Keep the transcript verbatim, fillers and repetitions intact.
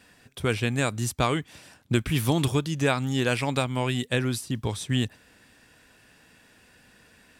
octogénaire disparu depuis vendredi dernier. La gendarmerie, elle aussi, poursuit